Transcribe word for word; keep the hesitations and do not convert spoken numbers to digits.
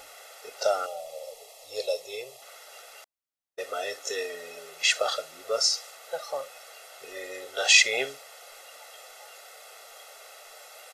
את הילדים, למעט משפחת ביבס. נכון. נשים,